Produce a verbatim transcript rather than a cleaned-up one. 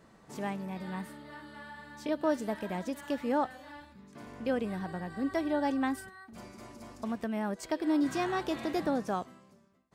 しわいになります。塩麹だけで味付け不要。料理の幅がぐんと広がります。お求めはお近くの日夜マーケットでどうぞ。